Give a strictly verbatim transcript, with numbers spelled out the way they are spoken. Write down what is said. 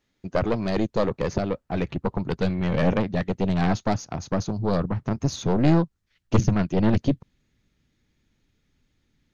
quitarle mérito a lo que es al, al equipo completo de M B R, ya que tienen a Aspas. Aspas es un jugador bastante sólido que se mantiene en el equipo.